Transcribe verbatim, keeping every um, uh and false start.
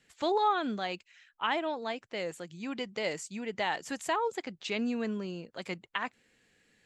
full on like, I don't like this. Like you did this, you did that. So it sounds like a genuinely like an act